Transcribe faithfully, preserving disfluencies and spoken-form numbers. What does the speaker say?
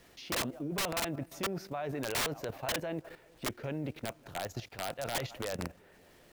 hier am Oberrhein bzw. in der Lausitz der Fall sein. Hier können die knapp dreißig Grad erreicht werden.